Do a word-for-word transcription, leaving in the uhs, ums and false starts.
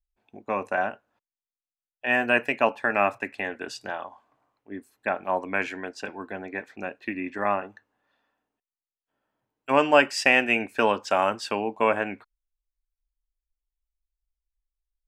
We'll go with that. And I think I'll turn off the canvas now. We've gotten all the measurements that we're going to get from that two D drawing. No one likes sanding fillets on, so we'll go ahead and